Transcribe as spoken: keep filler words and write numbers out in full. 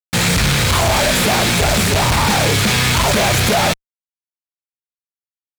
I understand this life. I understand.